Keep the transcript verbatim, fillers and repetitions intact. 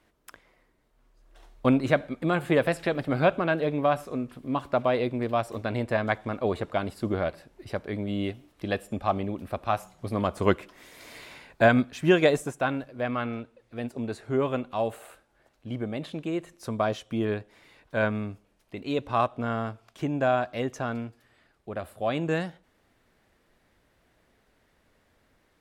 Und ich habe immer wieder festgestellt, manchmal hört man dann irgendwas und macht dabei irgendwie was und dann hinterher merkt man, oh, ich habe gar nicht zugehört. Ich habe irgendwie die letzten paar Minuten verpasst, muss nochmal zurück. Ähm, schwieriger ist es dann, wenn man, wenn es um das Hören auf liebe Menschen geht, zum Beispiel ähm, den Ehepartner, Kinder, Eltern oder Freunde.